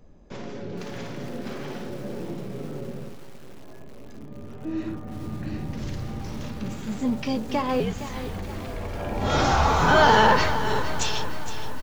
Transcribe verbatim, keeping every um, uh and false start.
This isn't good, guys.